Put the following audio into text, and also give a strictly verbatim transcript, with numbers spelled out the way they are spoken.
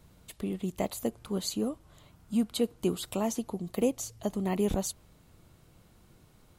prioritats d'actuació i objectius clars i concrets a donar-hi resposta.